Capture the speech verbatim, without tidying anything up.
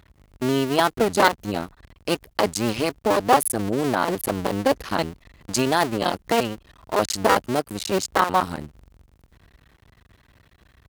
ਨੀਵੀਆਂ ਪ੍ਰਜਾਤੀਆਂ ਇੱਕ ਅਜਿਹੇ ਪੌਦਾ ਸਮੂਹ ਨਾਲ ਸੰਬੰਧਿਤ ਹਨ ਜਿਨ੍ਹਾਂ ਦੀਆਂ ਕਈ ਔਸ਼ਧਾਤਮਕ ਵਿਸ਼ੇਸ਼ਤਾਵਾਂ ਹਨ।